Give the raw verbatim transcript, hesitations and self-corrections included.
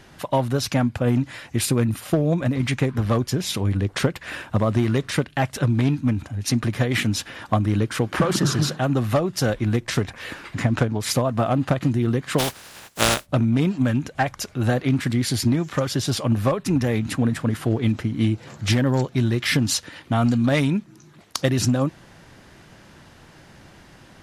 of this campaign is to inform and educate the voters or electorate about the Electorate Act amendment and its implications on the electoral processes and the voter electorate. The campaign will start by unpacking the Electoral Uh, Amendment Act that introduces new processes on voting day in twenty twenty-four N P E general elections. Now, in the main, it is known